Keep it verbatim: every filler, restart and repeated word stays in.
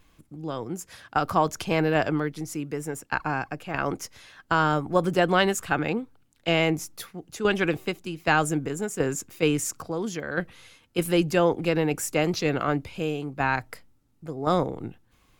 loans uh, called Canada Emergency Business uh, Account. Um, well, the deadline is coming, and two hundred fifty thousand businesses face closure if they don't get an extension on paying back the loan.